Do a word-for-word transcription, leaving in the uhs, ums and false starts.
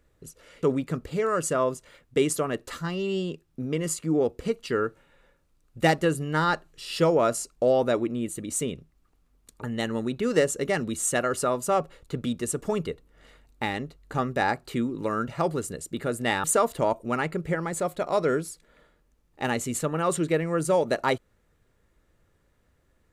So we compare ourselves based on a tiny, minuscule picture that does not show us all that needs to be seen. And then when we do this, again, we set ourselves up to be disappointed and come back to learned helplessness. Because now, self-talk, when I compare myself to others and I see someone else who's getting a result that I